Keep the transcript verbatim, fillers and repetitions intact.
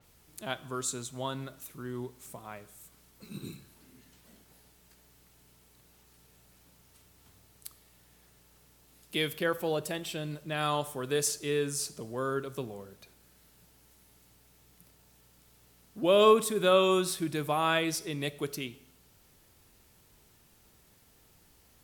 at verses one through five. Give careful attention now, for this is the word of the Lord. Woe to those who devise iniquity,